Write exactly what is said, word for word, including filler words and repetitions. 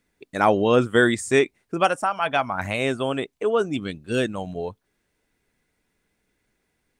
and I was very sick because by the time I got my hands on it, it wasn't even good no more.